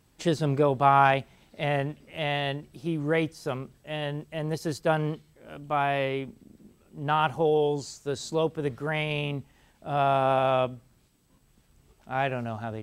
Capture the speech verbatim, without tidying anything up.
Chisholm go by, and and he rates them, and and this is done by knot holes, the slope of the grain. Uh, I don't know how they